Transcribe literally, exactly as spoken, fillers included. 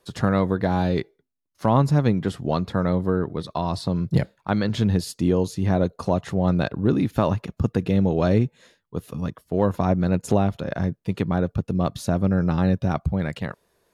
a turnover guy. Franz having just one turnover was awesome. Yep. I mentioned his steals. He had a clutch one that really felt like it put the game away with like four or five minutes left. I, I think it might have put them up seven or nine at that point. I can't